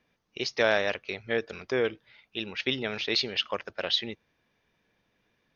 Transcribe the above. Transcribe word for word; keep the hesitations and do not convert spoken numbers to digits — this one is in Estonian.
Eesti aja järgi möödunud ööl ilmus Williams esimest korda pärast sünnitajate